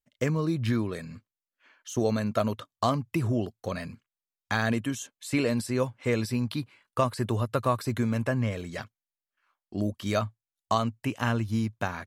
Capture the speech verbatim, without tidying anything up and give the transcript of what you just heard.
Emily Julin. Suomentanut Antti Hulkkonen. Äänitys Silensio Helsinki kaksituhattakaksikymmentäneljä. Lukija Antti L J Pääkkä.